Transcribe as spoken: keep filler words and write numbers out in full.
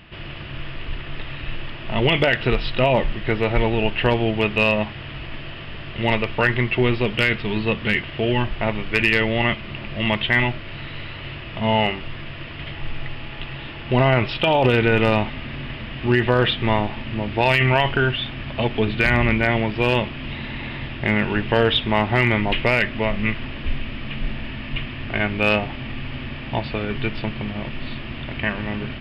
I went back to the stock because I had a little trouble with uh, one of the FrankenTwiz updates. It was update four. I have a video on it on my channel. Um, when I installed it, it uh, reversed my, my volume rockers. Up was down and down was up. And it reversed my home and my back button. And uh, also it did something else. I can't remember.